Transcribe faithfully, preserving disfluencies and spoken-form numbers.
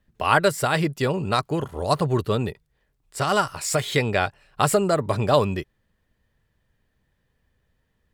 పాట సాహిత్యం నాకు రోత పుడుతోంది. చాలా అసహ్యంగా, అసందర్భంగా ఉంది.